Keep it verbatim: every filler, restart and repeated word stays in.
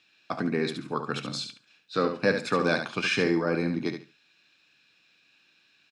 shopping days before Christmas. So I had to throw that cliche right in to get